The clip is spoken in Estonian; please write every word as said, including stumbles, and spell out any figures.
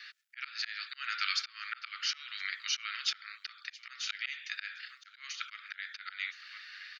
eraldiseisvalt mõnedalast avan nädalaks showroomi, kus olen otsekontaktis Prantsuse klientide ja koostööpartneritega ning